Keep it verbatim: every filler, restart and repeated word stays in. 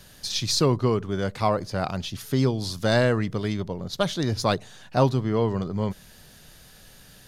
she's so good with her character, and she feels very believable, and especially this like L W O run at the moment.